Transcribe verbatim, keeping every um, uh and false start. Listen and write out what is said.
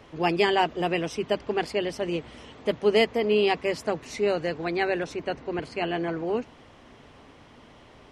guanyar la, la velocitat comercial, és a dir, de poder tenir aquesta opció de guanyar velocitat comercial en el bus,